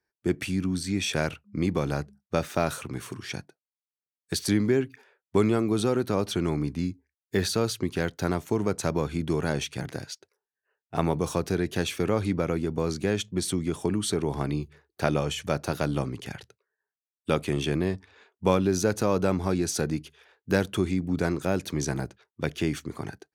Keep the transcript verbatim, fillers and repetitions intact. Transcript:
به پیروزی شر میبالد و فخر میفروشد. استرینبرگ، بنیانگذار تئاتر نومیدی، احساس میکرد تنفر و تباهی دوره‌اش کرده است. اما به خاطر کشف راهی برای بازگشت به سوی خلوص روحانی تلاش و تقلا میکرد. لکن ژنه با لذت آدمهای صدیق در تهی بودن غلط میزند و کیف میکند.